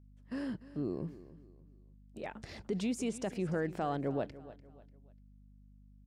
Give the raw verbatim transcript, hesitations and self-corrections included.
Ooh. Yeah. The juiciest stuff you heard fell under what